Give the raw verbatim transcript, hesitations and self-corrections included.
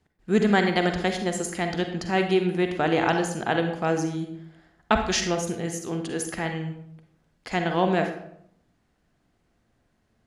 Würde man ja damit rechnen, dass es keinen dritten Teil geben wird, weil ja alles in allem quasi abgeschlossen ist und es keinen keinen Raum mehr